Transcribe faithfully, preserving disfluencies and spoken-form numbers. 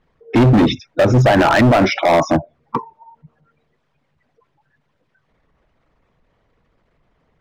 Geht nicht, das ist eine Einbahnstraße.